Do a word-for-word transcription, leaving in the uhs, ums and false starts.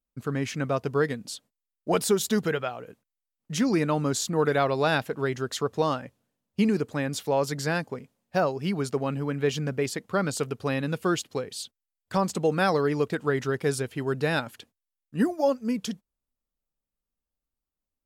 information about the brigands. What's so stupid about it? Julian almost snorted out a laugh at Raedric's reply. He knew the plan's flaws exactly. Hell, he was the one who envisioned the basic premise of the plan in the first place. Constable Mallory looked at Raedric as if he were daft. You want me to